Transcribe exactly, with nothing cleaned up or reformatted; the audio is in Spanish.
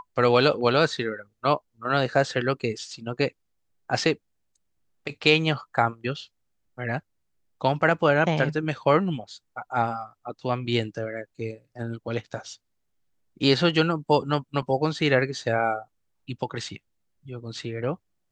Pero vuelvo, vuelvo a decir, ¿verdad? No, uno no deja de ser lo que es, sino que hace pequeños cambios, ¿verdad? Como para poder Sí, adaptarte mejor nomás a, a- a tu ambiente, ¿verdad? Que, en el cual estás. Y eso yo no, puedo- no, no puedo considerar que sea hipocresía. Yo considero